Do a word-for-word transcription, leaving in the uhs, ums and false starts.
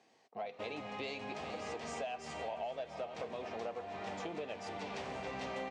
Right, any big success or all that stuff, promotion, whatever, two minutes.